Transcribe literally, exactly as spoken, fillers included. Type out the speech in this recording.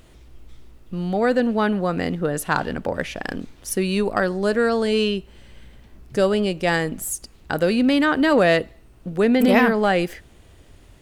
more than one woman who has had an abortion. So you are literally going against, although you may not know it, women yeah. in your life